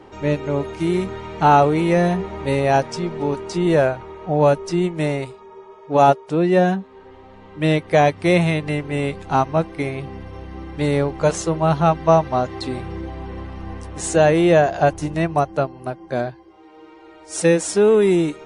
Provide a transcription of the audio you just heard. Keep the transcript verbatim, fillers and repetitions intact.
Menoki Awie me achibuchia Uachime Watuya me kakehene me amake me ukasuma hamba machi Isaia atine matamnaka Sesui